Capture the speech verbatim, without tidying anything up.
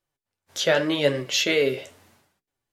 ceannaíonn sé